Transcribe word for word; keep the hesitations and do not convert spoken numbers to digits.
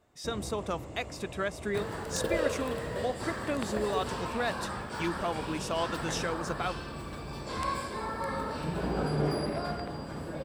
Some sort of extraterrestrial, spiritual, or cryptozoological threat. You probably saw that the show was about